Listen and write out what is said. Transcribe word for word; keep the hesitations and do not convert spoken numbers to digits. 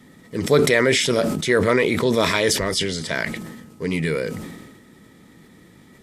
Inflict damage to, the, to your opponent equal to the highest monster's attack when you do it.